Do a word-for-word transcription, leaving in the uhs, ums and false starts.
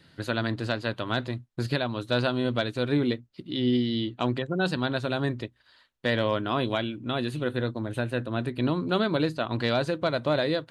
solamente salsa de tomate. Es que la mostaza a mí me parece horrible. Y aunque es una semana solamente, pero no, igual, no, yo sí prefiero comer salsa de tomate, que no, no me molesta, aunque va a ser para toda la vida,